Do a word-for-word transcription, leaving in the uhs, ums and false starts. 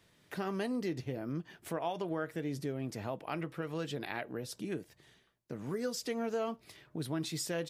commended him for all the work that he's doing to help underprivileged and at-risk youth. The real stinger, though, was when she said